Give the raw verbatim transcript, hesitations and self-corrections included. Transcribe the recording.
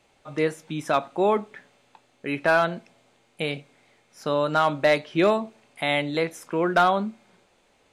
this piece of code, return A. So now back here and let's scroll down.